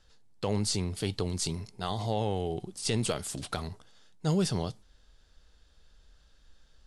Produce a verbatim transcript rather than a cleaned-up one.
东京飞东京，然后先转福冈。那为什么